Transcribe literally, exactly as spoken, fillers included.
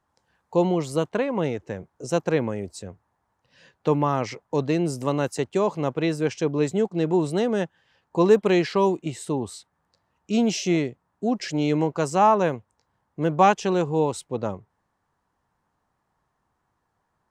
Кому ж затримаєте, затримаються. Томаш, один з дванадцятьох на прізвище Близнюк, не був з ними, коли прийшов Ісус. Інші учні йому казали: «Ми бачили Господа».